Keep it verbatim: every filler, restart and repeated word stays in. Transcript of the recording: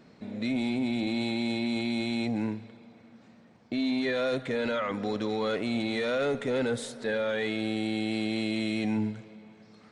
الدين إياك نعبد وإياك نستعين